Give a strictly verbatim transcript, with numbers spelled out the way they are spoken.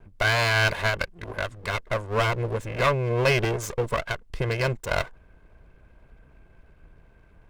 Bad habit you have got of ratting with young ladies over at Pimienta.